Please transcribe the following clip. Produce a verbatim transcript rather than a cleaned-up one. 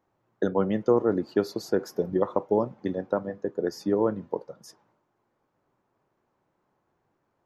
El movimiento religioso se extendió a Japón y lentamente creció en importancia.